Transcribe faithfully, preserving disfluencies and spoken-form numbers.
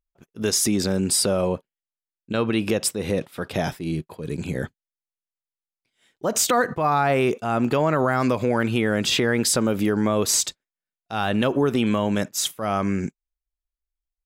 this season, so nobody gets the hit for Kathy quitting here. Let's start by um, going around the horn here and sharing some of your most uh, noteworthy moments from